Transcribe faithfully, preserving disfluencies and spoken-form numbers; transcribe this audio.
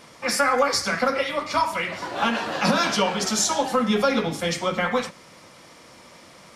It's Sou'wester, can I get you a coffee? And her job is to sort through the available fish, work out which